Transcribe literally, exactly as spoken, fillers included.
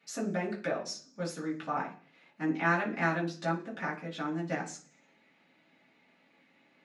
"Some bank bills," was the reply, and Adam Adams dumped the package on the desk.